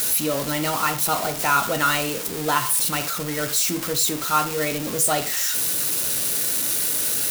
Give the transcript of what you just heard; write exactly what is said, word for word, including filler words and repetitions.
field. And I know I felt like that when I left my career to pursue copywriting. It was like,